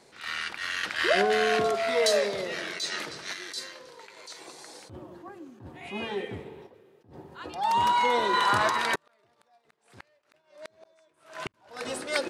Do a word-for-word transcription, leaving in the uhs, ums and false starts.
Okay. Three. Okay. Аплодисменты.